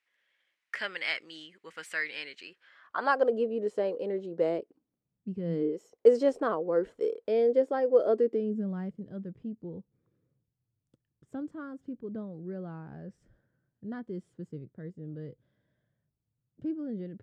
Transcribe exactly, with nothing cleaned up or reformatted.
coming at me with a certain energy. I'm not going to give you the same energy back because it's just not worth it. And just like with other things in life and other people, sometimes people don't realize, not this specific person, but people in general,